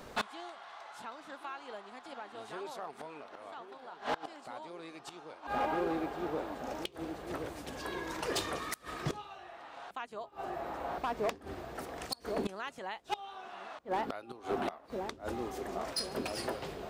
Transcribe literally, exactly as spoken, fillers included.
已经强势发力了。你看这把球，已经上风了，是吧？上风了，这个球打丢了一个机会，打丢了一个机会，打丢了一个机会。发球，发球，发球，拧拉起来，起来，难度是大，起来，难度是大，难度。